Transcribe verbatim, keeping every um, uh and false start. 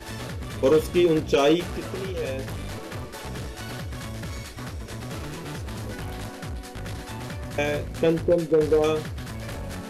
और उसकी ऊंचाई कितनी है? कंचनजंगा